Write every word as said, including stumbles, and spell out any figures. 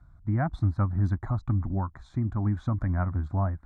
The absence of his accustomed work seemed to leave something out of his life.